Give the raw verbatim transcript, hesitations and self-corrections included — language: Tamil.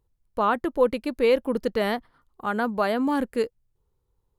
பாட்டு போட்டிக்கு பேர் குடுத்துட்டேன், ஆனா பயமா இருக்கு.